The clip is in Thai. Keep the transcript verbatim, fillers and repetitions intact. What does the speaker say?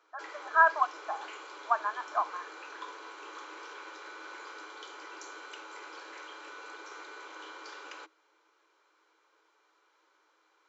แล้วเป็นค่าตัวที่แต่วันนั้นที่ออกมา